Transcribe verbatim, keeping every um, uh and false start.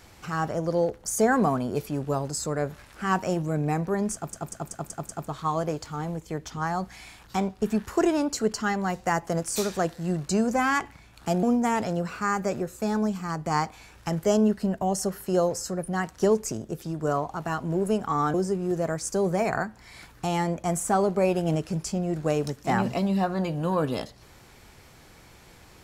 have a little ceremony, if you will, to sort of have a remembrance of, of, of, of, of, of the holiday time with your child. And if you put it into a time like that, then it's sort of like you do that and own that, and you had that, your family had that, and then you can also feel sort of not guilty, if you will, about moving on, those of you that are still there, and, and celebrating in a continued way with them. And you, and you haven't ignored it.